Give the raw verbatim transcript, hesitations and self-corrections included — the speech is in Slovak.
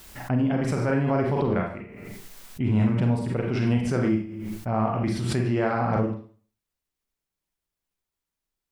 Ani aby sa zverejňovali fotografie ich nehnuteľnosti, pretože nechceli, aby susedia a